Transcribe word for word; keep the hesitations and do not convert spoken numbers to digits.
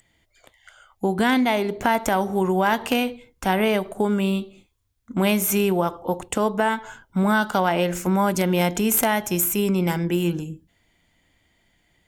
Uganda ilipata uhuru wake tarehe kumi mwezi wa Oktoba mwaka wa elfu moja mia tisa tisini na mbili.